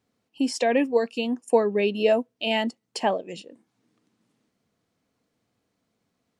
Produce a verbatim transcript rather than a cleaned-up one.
He started working for radio and television.